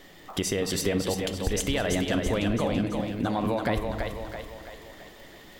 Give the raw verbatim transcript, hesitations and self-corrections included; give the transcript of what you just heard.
i seriesystemet och prestera egentligen på en gång när man vakar.